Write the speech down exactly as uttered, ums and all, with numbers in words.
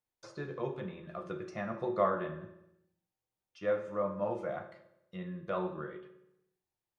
requested opening of the Botanical Garden Jevremovac in Belgrade.